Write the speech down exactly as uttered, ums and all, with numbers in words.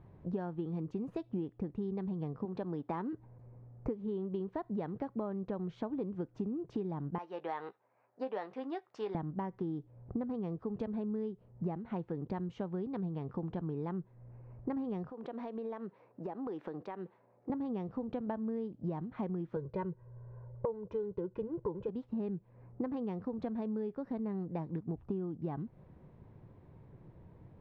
do Viện Hành Chính xét duyệt thực thi năm hai nghìn không trăm mười tám, thực hiện biện pháp giảm carbon trong sáu lĩnh vực chính chia làm ba giai đoạn. Giai đoạn thứ nhất chia làm ba kỳ, năm hai nghìn không trăm hai mươi giảm hai phần trăm so với năm hai nghìn không trăm mười lăm, năm hai nghìn không trăm hai mươi lăm giảm mười phần trăm, năm hai nghìn không trăm ba mươi giảm hai mươi phần trăm. Ông Trương Tử Kính cũng cho biết thêm, năm hai nghìn không trăm hai mươi có khả năng đạt được mục tiêu giảm